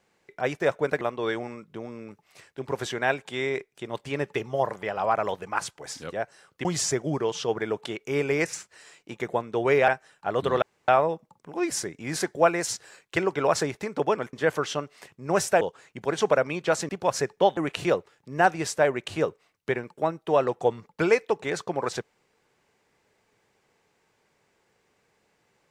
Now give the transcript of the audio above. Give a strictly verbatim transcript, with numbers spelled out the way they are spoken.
ahí te das cuenta que hablando de un, de un, de un profesional que, que no tiene temor de alabar a los demás, pues, yep. ¿ya? Muy seguro sobre lo que él es y que cuando vea al otro mm. lado, lo dice. Y dice cuál es, qué es lo que lo hace distinto. Bueno, el Jefferson no está. Y por eso para mí Justin Tipo hace todo Tyreek Hill. Nadie está Tyreek Hill. Pero en cuanto a lo completo que es como receptor,